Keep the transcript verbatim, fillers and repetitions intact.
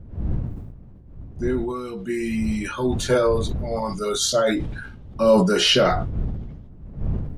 There will be hotels on the site of the shop.